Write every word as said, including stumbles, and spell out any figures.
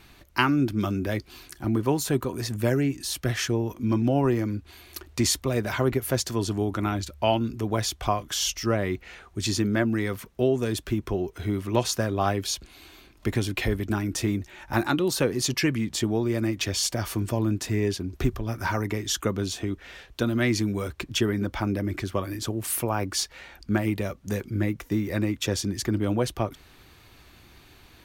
and Monday. And we've also got this very special memoriam display that Harrogate Festivals have organised on the West Park Stray, which is in memory of all those people who've lost their lives because of covid nineteen. And, and also it's a tribute to all the N H S staff and volunteers and people like the Harrogate Scrubbers who done amazing work during the pandemic as well. And it's all flags made up that make the N H S, and it's going to be on West Park.